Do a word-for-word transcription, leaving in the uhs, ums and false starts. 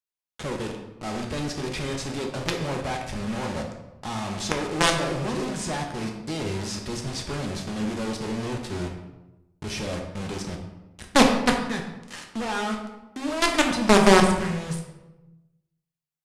COVID, uh, when things get a chance to get a bit more back to normal. Um, so, Rhonda, what exactly is Disney Springs for maybe those that are new to the show in Disney? Well, welcome to Disney Springs.